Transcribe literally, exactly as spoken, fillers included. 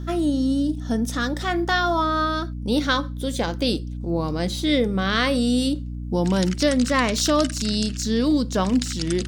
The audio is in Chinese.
阿姨，很常看到啊。你好，猪小弟，我们是蚂蚁，我们正在收集植物种子，